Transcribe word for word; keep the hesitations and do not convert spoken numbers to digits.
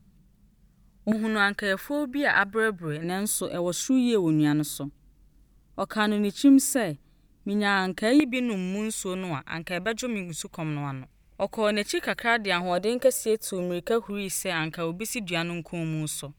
Ohunu ankaeɛfoɔ bi a abrɛbrɛ nanso ɛwɔ soro yie wɔ nnua no so. Ɔkaa no ne tirim sɛ, minyaa ankaa yi bi nom mu nsuo no a anka ɛbɛdwo me nsukɔm no ano. Ɔkɔɔ n'akyi kakra de ahoɔden kɛseɛ tuu mmirika hurii sɛ anka obi si dua no nkɔn mu so.